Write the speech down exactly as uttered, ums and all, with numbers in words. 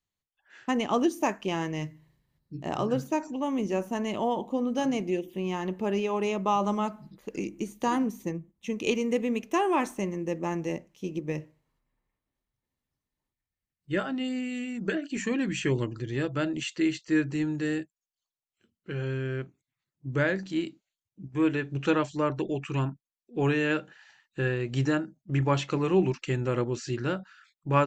Hani alırsak yani. E, alırsak Evet. bulamayacağız. Hani o konuda ne diyorsun yani parayı oraya bağlamak e, ister misin? Çünkü elinde bir miktar var senin de bendeki gibi. Yani belki şöyle bir şey olabilir ya. Ben iş değiştirdiğimde eee, belki böyle bu taraflarda oturan, oraya eee, giden bir başkaları olur kendi arabasıyla.